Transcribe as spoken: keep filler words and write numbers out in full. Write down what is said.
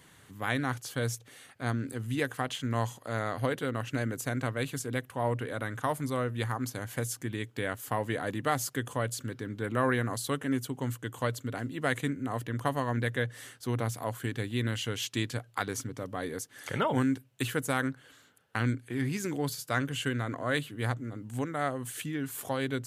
Weihnachtsfest. Ähm, wir quatschen noch äh, heute noch schnell mit Santa, welches Elektroauto er dann kaufen soll. Wir haben es ja festgelegt, der V W I D Bus gekreuzt mit dem DeLorean aus Zurück in die Zukunft, gekreuzt mit einem E-Bike hinten auf dem Kofferraumdeckel, sodass auch für italienische Städte alles mit dabei ist. Genau. Und ich würde sagen, ein riesengroßes Dankeschön an euch. Wir hatten wunder viel Freude